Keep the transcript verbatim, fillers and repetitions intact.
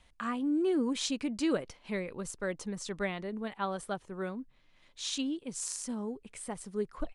"I knew she could do it," Harriet whispered to Mister Brandon when Alice left the room. "She is so excessively quick."